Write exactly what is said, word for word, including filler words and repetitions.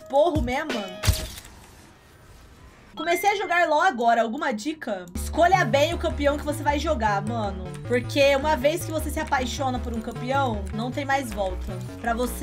porro mesmo, mano. Comecei a jogar LOL agora, alguma dica? Escolha bem o campeão que você vai jogar, mano. Porque uma vez que você se apaixona por um campeão, não tem mais volta. Pra você